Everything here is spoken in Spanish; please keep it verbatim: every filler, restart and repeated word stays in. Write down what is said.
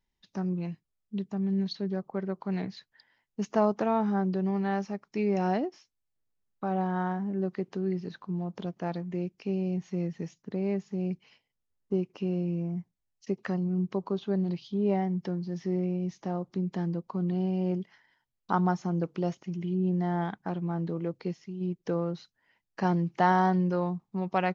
También, yo también no estoy de acuerdo con eso. He estado trabajando en unas actividades para lo que tú dices, como tratar de que se desestrese, de que se calme un poco su energía. Entonces he estado pintando con él, amasando plastilina, armando bloquecitos, cantando, como para